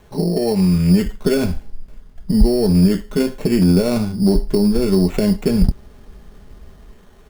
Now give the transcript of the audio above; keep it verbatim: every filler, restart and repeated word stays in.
Gånykle, gånykle trille bortom ved rosenken.